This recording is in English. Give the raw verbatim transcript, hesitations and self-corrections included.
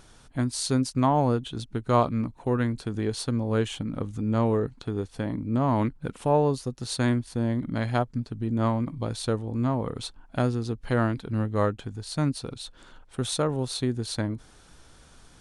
And since knowledge is begotten according to the assimilation of the knower to the thing known, it follows that the same thing may happen to be known by several knowers, as is apparent in regard to the senses, for several see the same